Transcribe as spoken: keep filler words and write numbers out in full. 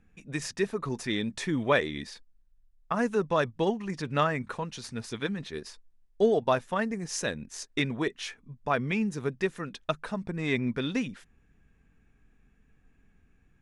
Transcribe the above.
this difficulty in two ways, either by boldly denying consciousness of images, or by finding a sense in which, by means of a different accompanying belief,